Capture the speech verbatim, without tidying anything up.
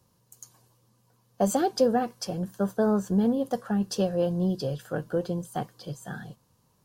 Azadirachtin fulfills many of the criteria needed for a good insecticide.